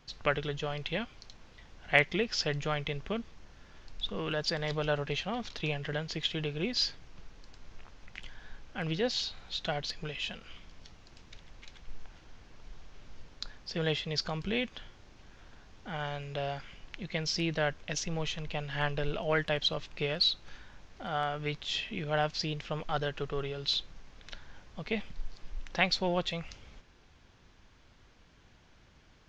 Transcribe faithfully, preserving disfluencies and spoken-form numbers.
this particular joint here. Right click, set joint input. So let's enable a rotation of three hundred sixty degrees, and we just start simulation. Simulation is complete, and uh, you can see that S E Motion can handle all types of gears, uh, which you would have seen from other tutorials. Okay, thanks for watching.